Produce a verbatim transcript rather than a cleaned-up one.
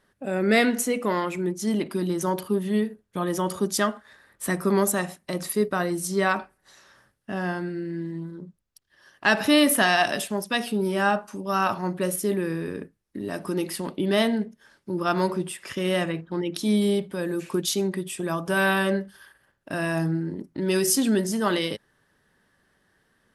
Euh, même, tu sais, quand je me dis que les entrevues, genre les entretiens, ça commence à f- être fait par les I A. Euh, Après, ça, je pense pas qu'une I A pourra remplacer le, la connexion humaine. Donc vraiment que tu crées avec ton équipe, le coaching que tu leur donnes. Euh, mais aussi, je me dis dans les